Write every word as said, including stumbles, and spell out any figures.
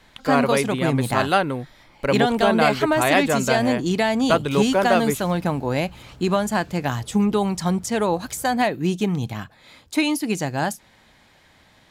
한 것으로 보입니다. 이런 가운데 하마스를 지지하는 이란이 개입 가능성을 경고해 이번 사태가 중동 전체로 확산할 위기입니다. 최인수 기자가